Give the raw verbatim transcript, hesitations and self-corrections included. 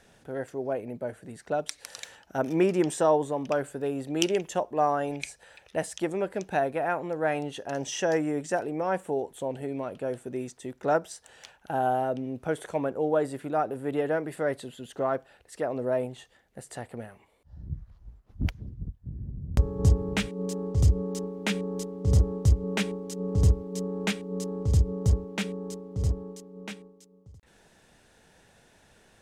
Peripheral weighting in both of these clubs. Um, medium soles on both of these, medium top lines. Let's give them a compare, get out on the range and show you exactly my thoughts on who might go for these two clubs. Um, post a comment always if you like the video. Don't be afraid to subscribe. Let's get on the range. Let's check them out.